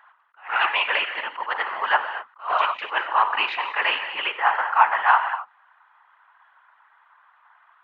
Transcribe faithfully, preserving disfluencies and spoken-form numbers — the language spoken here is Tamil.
இமைகளை திருப்புவதன் மூலம் ஜென்சுவல் வாக்ரேஷன்களை எளிதாக காணலாம்.